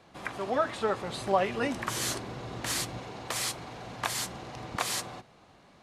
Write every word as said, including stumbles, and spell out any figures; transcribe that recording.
the work surface slightly.